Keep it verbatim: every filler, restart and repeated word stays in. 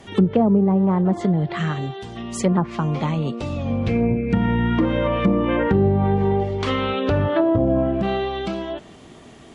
คุณแก้วมีรายงานมาเสนอทานเชิญรับฟังได้